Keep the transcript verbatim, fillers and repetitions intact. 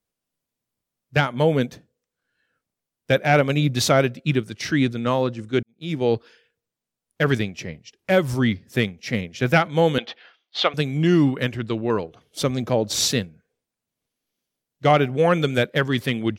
That moment that Adam and Eve decided to eat of the tree of the knowledge of good and evil, everything changed. Everything changed. At that moment, something new entered the world, something called sin. God had warned them that everything would